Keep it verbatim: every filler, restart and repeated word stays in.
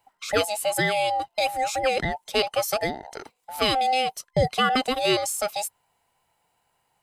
Choisissez une et vous jouez en quelques secondes. vingt minutes, aucun matériel sophistiqué.